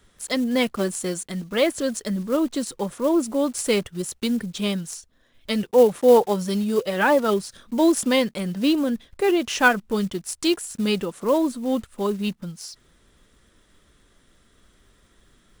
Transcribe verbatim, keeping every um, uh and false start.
and necklaces and bracelets and brooches of rose gold set with pink gems. And all four of the new arrivals, both men and women, carried sharp-pointed sticks made of rosewood for weapons.